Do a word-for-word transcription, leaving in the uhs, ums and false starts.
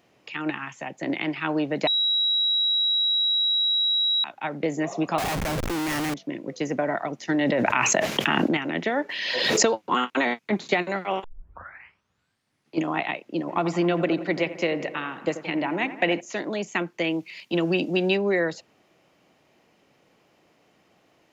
count assets and, and how we've adapted our business we call S L C management, which is about our alternative asset uh, manager. So on our general, you know, I, I you know, obviously nobody predicted uh, this pandemic, but it's certainly something, you know, we, we knew we were